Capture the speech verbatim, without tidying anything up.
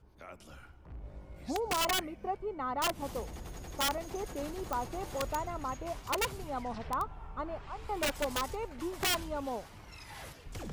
હું મારા મિત્રથી નારાજ હતો કારણ કે તેની પાસે પોતાના માટે અલગ નિયમો હતા અને અન્ય લોકો માટે બીજા નિયમો.